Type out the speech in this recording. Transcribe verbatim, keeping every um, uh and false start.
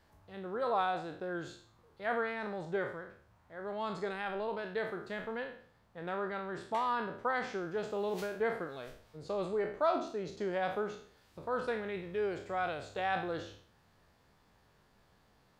and to realize that there's, every animal's different. Everyone's going to have a little bit different temperament, and then we're going to respond to pressure just a little bit differently. And so as we approach these two heifers, the first thing we need to do is try to establish